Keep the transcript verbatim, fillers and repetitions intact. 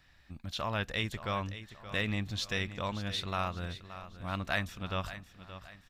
met z'n allen uit eten kan. De een neemt een steak, de ander een salade. Maar aan het eind van de dag